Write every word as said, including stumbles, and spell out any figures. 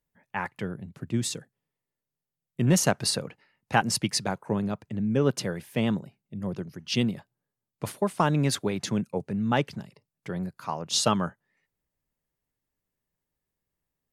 actor, and producer. In this episode, Patton speaks about growing up in a military family in Northern Virginia before finding his way to an open mic night during a college summer.